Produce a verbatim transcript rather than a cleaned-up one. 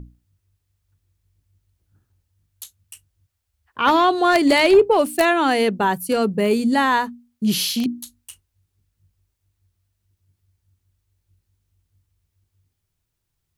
Àwọn ọmọ ilẹ̀ Ígbò fẹ́ràn ẹ̀bà àti ọbẹ̀ ilá ìṣí.